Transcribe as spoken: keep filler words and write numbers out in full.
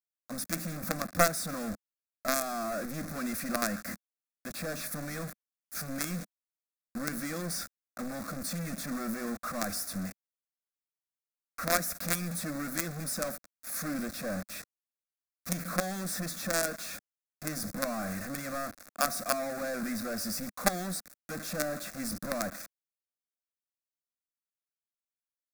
I'm speaking from a personal uh, viewpoint, if you like. The church for me, for me reveals and will continue to reveal Christ to me. Christ came to reveal himself through the church. He calls his church his bride. How many of us are aware of these verses? He calls the church his bride.